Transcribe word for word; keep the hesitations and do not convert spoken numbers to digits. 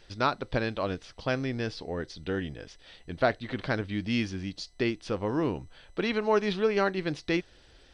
is not dependent on its cleanliness or its dirtiness. In fact, you could kind of view these as each states of a room. But even more, these really aren't even states.